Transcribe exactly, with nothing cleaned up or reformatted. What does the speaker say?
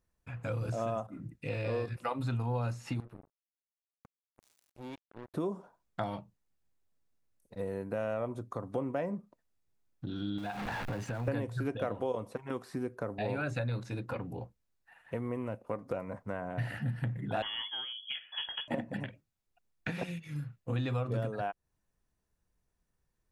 بص يا اه سيدي، آه، اوكي. الرمز اللي هو سي او اتنين. تو. اه. آه، ده رمز الكربون باين. لا بس أنا ممكن ثاني اديك اكسيد اختيارات. الكربون، ثاني اكسيد ايوه، الكربون. ثاني اكسيد الكربون. هم منك برضه يعني احنا. لا. قول لي برضو كده. يلا.